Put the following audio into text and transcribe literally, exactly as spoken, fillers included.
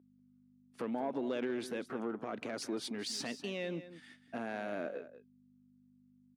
From all the letters that Perverted Podcast listeners sent in, uh,